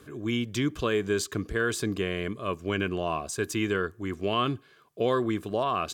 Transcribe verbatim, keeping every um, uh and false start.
we do play this comparison game of win and loss. It's either we've won or we've lost.